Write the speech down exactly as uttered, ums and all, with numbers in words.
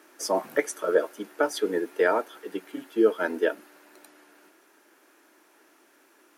sont extravertis passionnés de théâtre et de culture indienne.